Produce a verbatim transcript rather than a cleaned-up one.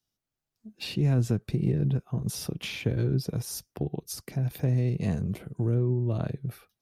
She has appeared on such shows as Sports Cafe and Raw Live.